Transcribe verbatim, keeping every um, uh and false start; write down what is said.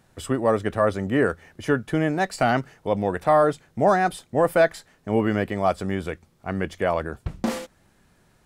Sweetwater's Guitars and Gear. Be sure to tune in next time. We'll have more guitars, more amps, more effects, and we'll be making lots of music. I'm Mitch Gallagher.